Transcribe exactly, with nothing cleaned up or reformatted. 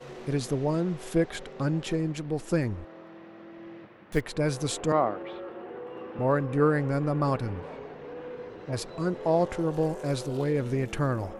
It is the one fixed, unchangeable thing, fixed as the stars, more enduring than the mountains, as unalterable as the way of the eternal.